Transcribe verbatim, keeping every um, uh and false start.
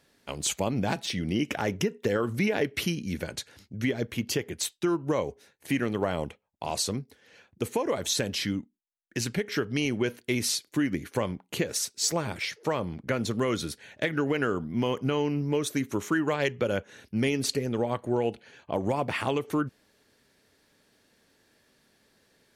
Sounds fun. That's unique. I get there. V I P event. V I P tickets. Third row. Theater in the round. Awesome. The photo I've sent you is a picture of me with Ace Frehley from Kiss, Slash, from Guns N' Roses. Egner Winter, mo- known mostly for Free Ride, but a mainstay in the rock world. Uh, Rob Halford.